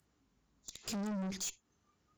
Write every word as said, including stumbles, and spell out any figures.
кино мультик